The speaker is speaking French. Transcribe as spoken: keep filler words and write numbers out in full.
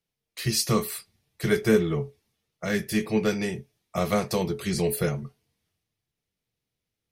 Christophe Cretello a été condamné à vingt ans de prison ferme.